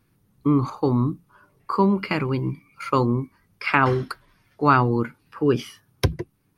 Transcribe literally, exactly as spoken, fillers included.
Nghwm, Cwm Cerwyn, Rhwng, Cawg, Gwawr, Pwyth.